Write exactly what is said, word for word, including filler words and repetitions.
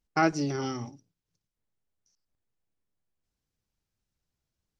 हाँ जी हाँ।